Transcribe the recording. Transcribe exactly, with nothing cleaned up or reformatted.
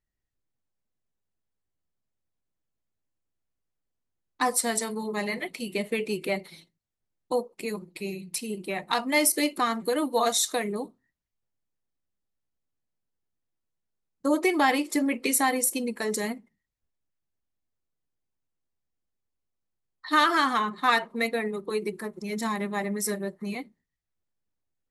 अच्छा अच्छा, वो वाले ना, ठीक है फिर, ठीक है। ओके ओके, ठीक है। अब ना इसको एक काम करो, वॉश कर लो। दो तीन बारी, जब मिट्टी सारी इसकी निकल जाए। हाँ हाँ हाँ, हाथ में कर लो, कोई दिक्कत नहीं है, झाड़े वारे में जरूरत नहीं है।